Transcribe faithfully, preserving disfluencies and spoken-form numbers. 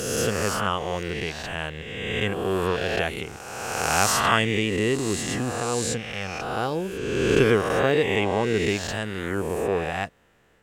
only and in over a decade. Last time they did was two thousand twelve. To their credit, they won the Big Ten the year before that.